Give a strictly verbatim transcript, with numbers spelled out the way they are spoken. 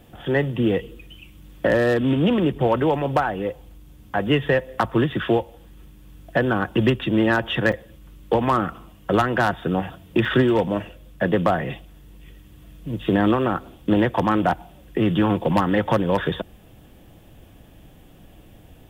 snedie eh minim ni pode wo mobaye aje se a police fo na ebetimi a kire wo ma langas no ifri wo mo ede baye ntina no na me ne commander e di hon koma me ko ne officer